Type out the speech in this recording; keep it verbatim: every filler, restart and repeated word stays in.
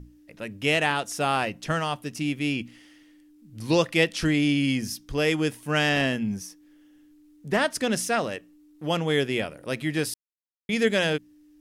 Like, get outside, turn off the T V, look at trees, play with friends. That's going to sell it one way or the other. Like, you're just either going to